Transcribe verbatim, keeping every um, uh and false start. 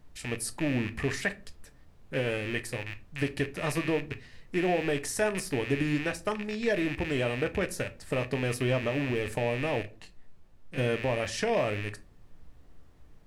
som ett skolprojekt eh, liksom, vilket alltså då i då makes sense då. Det blir ju nästan mer imponerande på ett sätt för att de är så jävla oerfarna och eh, bara kör liksom.